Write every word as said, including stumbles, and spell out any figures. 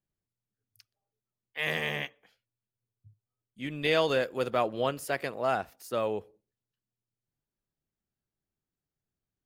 Eh. You nailed it with about one second left. So